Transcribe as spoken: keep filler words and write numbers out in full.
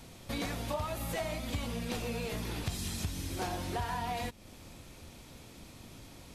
You've forsaken me, my life.